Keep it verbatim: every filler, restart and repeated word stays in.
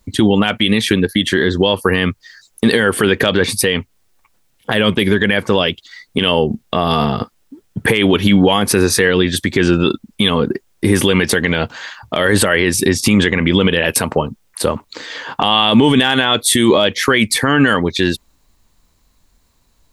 two will not be an issue in the future as well for him, or for the Cubs, I should say. I don't think they're going to have to, like, you know, uh, pay what he wants necessarily, just because of the, you know, his limits are going to, or sorry, his, his teams are going to be limited at some point. So uh, moving on now to uh, Trey Turner, which is